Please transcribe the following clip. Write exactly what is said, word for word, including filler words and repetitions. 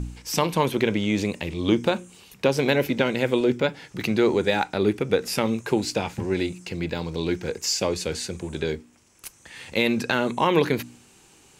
Sometimes we're going to be using a looper. Doesn't matter if you don't have a looper, we can do it without a looper, but some cool stuff really can be done with a looper. It's so, so simple to do. And um, I'm looking for